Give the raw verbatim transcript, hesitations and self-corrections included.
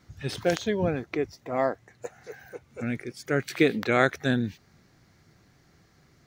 Especially when it gets dark. When it starts getting dark, then